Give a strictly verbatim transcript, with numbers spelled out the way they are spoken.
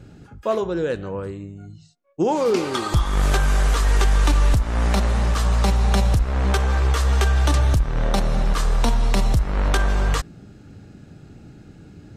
Falou, valeu, é nóis. Ui!